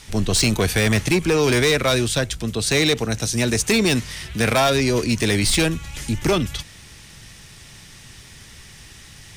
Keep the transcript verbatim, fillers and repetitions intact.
punto cinco F M, doble u doble u doble u punto radio usach punto c l, por nuestra señal de streaming de radio y televisión, y pronto